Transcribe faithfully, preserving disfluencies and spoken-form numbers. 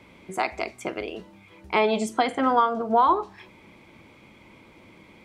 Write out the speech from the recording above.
exact activity. And you just place them along the wall.